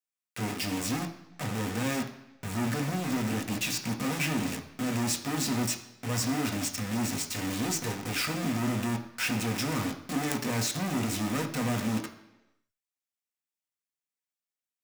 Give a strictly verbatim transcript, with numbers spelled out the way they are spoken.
то джузи обладает выгодным географическим положением. Надо использовать возможности близости уезда к большому городу Шидзячжуан и на этой основе развивать товарный